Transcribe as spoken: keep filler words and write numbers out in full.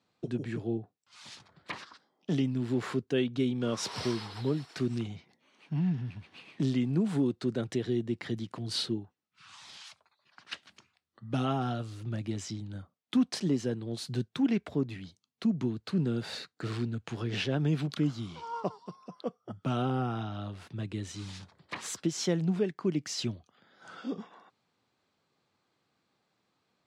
de bureau. Les nouveaux fauteuils Gamers Pro molletonnés. Mmh. Les nouveaux taux d'intérêt des crédits conso. Bave Magazine. Toutes les annonces de tous les produits, tout beau, tout neuf, que vous ne pourrez jamais vous payer. Bave Magazine. Spéciale nouvelle collection.